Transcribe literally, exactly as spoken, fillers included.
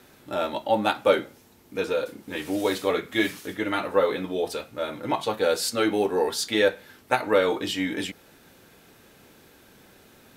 um, on that boat. There's a, you know, you've always got a good a good amount of rail in the water, um, and much like a snowboarder or a skier, that rail as you as you